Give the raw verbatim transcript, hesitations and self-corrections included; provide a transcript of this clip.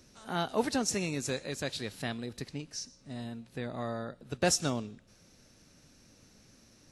Uh, overtone singing is a, it's actually a family of techniques, and there are the best known